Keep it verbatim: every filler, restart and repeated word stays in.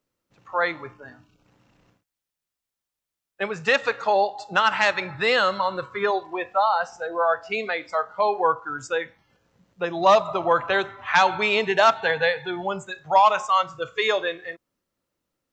to pray with them. It was difficult not having them on the field with us. They were our teammates, our co-workers. They, they loved the work. They're how we ended up there. They're the ones that brought us onto the field. And, and